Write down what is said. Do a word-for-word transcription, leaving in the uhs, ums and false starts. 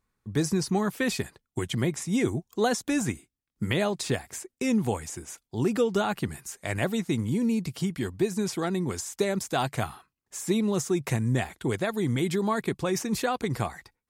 Business more efficient, which makes you less busy. Mail checks, invoices, legal documents, and everything you need to keep your business running with Stamps dot com. Seamlessly connect with every major marketplace and shopping cart.